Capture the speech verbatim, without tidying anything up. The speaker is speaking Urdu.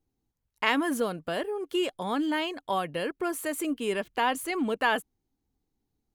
ایمیزون پر ان کی آن لائن آرڈر پروسیسنگ کی رفتار سے متاثر